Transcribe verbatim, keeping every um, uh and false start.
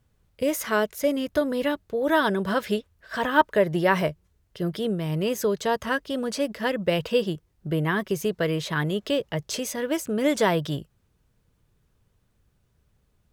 इस हादसे ने तो मेरा पूरा अनुभव ही खराब कर दिया है क्योंकि मैंने सोचा था कि मुझे घर बैठे ही बिना किसी परेशानी के अच्छी सर्विस मिल जाएगी।